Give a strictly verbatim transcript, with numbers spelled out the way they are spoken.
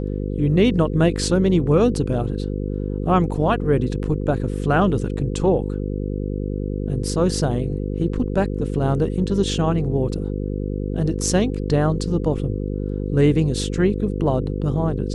You need not make so many words about it. I am quite ready to put back a flounder that can talk." And so saying, he put back the flounder into the shining water, and it sank down to the bottom, leaving a streak of blood behind it.